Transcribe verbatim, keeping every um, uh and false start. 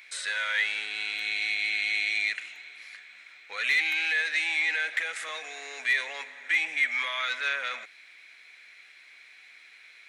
سعير وللذين كفروا بربهم عذاب